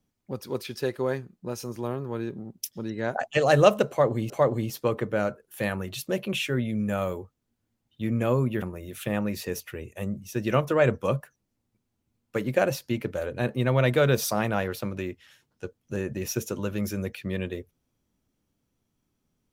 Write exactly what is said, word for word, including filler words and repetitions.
What's what's your takeaway? Lessons learned? What do you what do you got? I, I love the part we part we spoke about family. Just making sure you know, you know your family, your family's history. And you said you don't have to write a book, but you got to speak about it. And you know, when I go to Sinai or some of the the the, the assisted livings in the community,